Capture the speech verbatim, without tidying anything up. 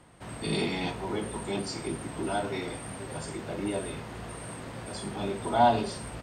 eh, Roberto Kelce, que es el titular de, de la Secretaría de, de Asuntos Electorales.